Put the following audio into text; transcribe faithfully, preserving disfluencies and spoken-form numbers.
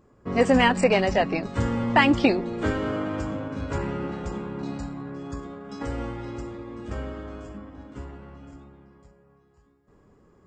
जैसे मैं आपसे कहना चाहती हूँ थैंक यू।